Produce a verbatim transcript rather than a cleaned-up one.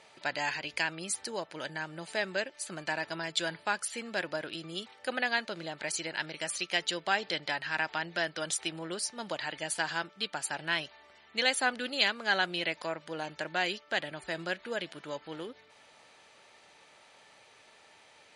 pada hari Kamis dua puluh enam November, sementara kemajuan vaksin baru-baru ini, kemenangan pemilihan Presiden Amerika Serikat Joe Biden dan harapan bantuan stimulus membuat harga saham di pasar naik. Nilai saham dunia mengalami rekor bulan terbaik pada November dua ribu dua puluh